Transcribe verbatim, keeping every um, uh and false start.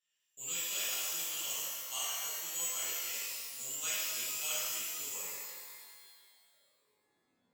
ঊনৈছশ একানব্বৈ চনৰ পাঁচ অক্টোবৰ তাৰিখে মুম্বাইত ৰিংগাৰ মৃত্যু হয়।